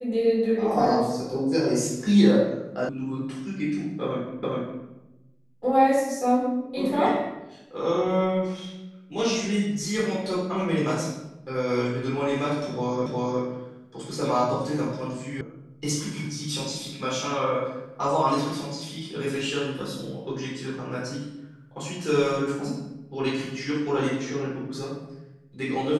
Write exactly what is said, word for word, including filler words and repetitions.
des- de l'école. Ah, ça t'a ouvert l'esprit à, à de nouveaux trucs et tout. Pas mal, pas mal. Ouais, c'est ça. Et Ok. toi? Euh, Moi, je vais dire en top un je mets les maths. Euh, je mets de loin les maths pour, euh, pour, euh, pour ce que ça m'a apporté d'un point de vue euh, esprit critique, scientifique, machin. Euh, avoir un esprit scientifique, réfléchir d'une façon objective et pragmatique. Ensuite, euh, le français. Pour l'écriture, pour la lecture, j'aime beaucoup ça. Des grandes œuvres